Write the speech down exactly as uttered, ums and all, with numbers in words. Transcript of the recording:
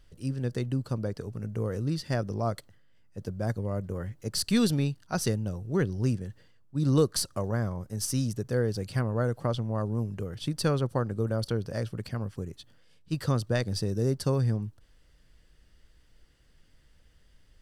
Even if they do come back to open the door, at least have the lock at the back of our door. Excuse me. I said, no, we're leaving. We looks around and sees that there is a camera right across from our room door. She tells her partner to go downstairs to ask for the camera footage. He comes back and said that they told him